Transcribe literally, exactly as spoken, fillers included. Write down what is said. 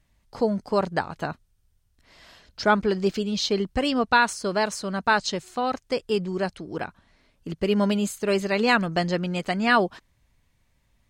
concordata. Trump lo definisce il primo passo verso una pace forte e duratura. Il primo ministro israeliano Benjamin Netanyahu